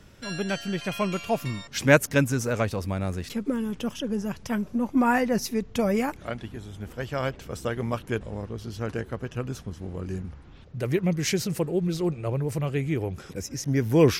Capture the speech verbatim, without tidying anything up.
Und bin natürlich davon betroffen. Schmerzgrenze ist erreicht aus meiner Sicht. Ich habe meiner Tochter gesagt, tank nochmal, das wird teuer. Eigentlich ist es eine Frechheit, was da gemacht wird, aber das ist halt der Kapitalismus, wo wir leben. Da wird man beschissen von oben bis unten, aber nur von der Regierung. Das ist mir wurscht.